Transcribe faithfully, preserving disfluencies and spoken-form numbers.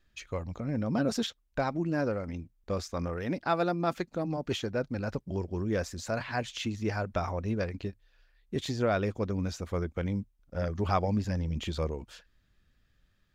چیکار میکنه اینا. من راستش قبول ندارم این داستانا رو. یعنی اولا من فکر کنم ما به شدت ملت قرقرویی هستیم، سر هر چیزی هر بهانه‌ای برای اینکه یه چیزی رو علیه خودمون استفاده کنیم رو هوا میزنیم این چیزا رو.